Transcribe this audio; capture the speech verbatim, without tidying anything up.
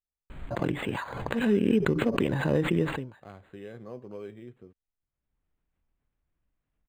Policía. Pero ¿y tú qué opinas? A ver si yo estoy mal. Así es, ¿no? Tú lo dijiste.